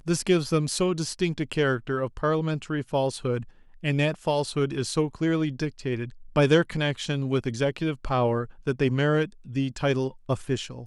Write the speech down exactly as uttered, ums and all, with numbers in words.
This gives them so distinct a character of parliamentary falsehood, and that falsehood is so clearly dictated by their connection with executive power that they merit the title official.